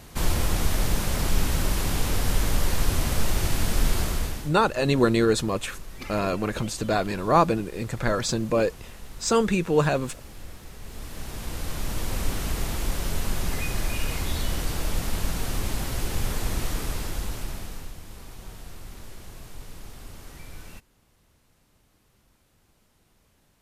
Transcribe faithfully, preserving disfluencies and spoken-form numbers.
Not anywhere near as much uh, when it comes to Batman and Robin in, in comparison, but some people have...